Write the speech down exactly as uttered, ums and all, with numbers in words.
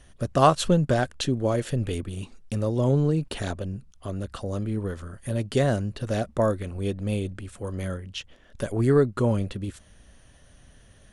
But thoughts went back to wife and baby in the lonely cabin on the Columbia River, and again to that bargain we had made before marriage, that we were going to be